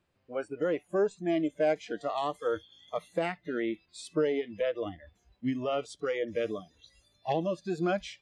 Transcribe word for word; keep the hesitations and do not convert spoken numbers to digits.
was the very first manufacturer to offer a factory spray and bed liner. We love spray and bed liners. Almost as much